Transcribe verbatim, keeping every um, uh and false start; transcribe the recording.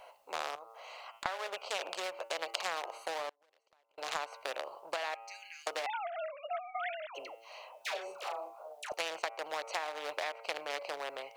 Mom, I really can't give an account for what it's like in the hospital, but I do know that things like the mortality of African American women